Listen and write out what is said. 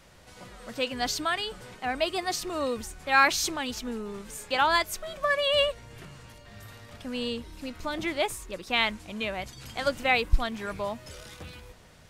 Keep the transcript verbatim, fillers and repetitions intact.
We're taking the shmoney, and we're making the schmoves. There are shmoney schmoves. Get all that sweet money! Can we, can we plunger this? Yeah, we can. I knew it. It looked very plungerable.